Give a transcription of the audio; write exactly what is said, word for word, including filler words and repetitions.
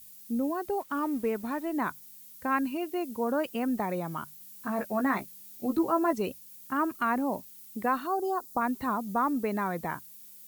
ᱱᱚᱶᱟ ᱫᱚ ᱟᱢ ᱵᱮᱵᱷᱟᱨ ᱨᱮᱱᱟᱜ ᱠᱟᱱᱦᱮᱲ ᱨᱮ ᱜᱚᱲᱚᱭ ᱮᱢ ᱫᱟᱲᱮᱭᱟᱢᱟ ᱟᱨ ᱚᱱᱟᱭ ᱩᱫᱩᱜ ᱟᱢᱟ ᱡᱮ ᱟᱢ ᱟᱨᱦᱚᱸ ᱜᱟᱦᱟᱣ ᱨᱮᱭᱟᱜ ᱯᱟᱱᱛᱷᱟ ᱵᱟᱢ ᱵᱮᱱᱟᱣ ᱮᱫᱟ ᱾